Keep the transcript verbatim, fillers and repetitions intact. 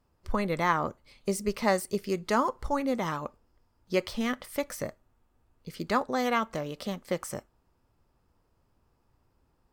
point it out is because if you don't point it out, you can't fix it. If you don't lay it out there, you can't fix it.